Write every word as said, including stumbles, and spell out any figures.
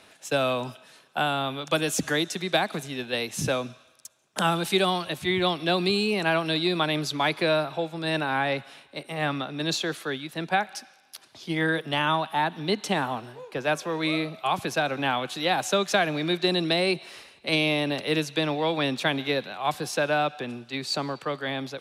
So, um, but it's great to be back with you today. So um, if you don't if you don't know me and I don't know you, my name is Micah Hovelman. I am a minister for Youth Impact here now at Midtown, because that's where we office out of now, which, yeah, so exciting. We moved in in May, and it has been a whirlwind trying to get office set up and do summer programs that